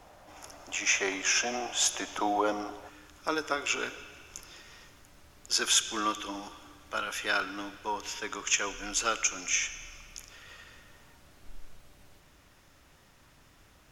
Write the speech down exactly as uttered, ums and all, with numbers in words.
dzisiejszym z tytułem, ale także ze wspólnotą parafialną, bo od tego chciałbym zacząć.